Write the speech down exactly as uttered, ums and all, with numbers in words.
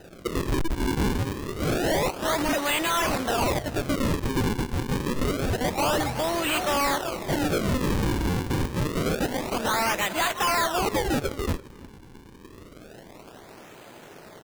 Muy bueno, con público. Ahora, ya está.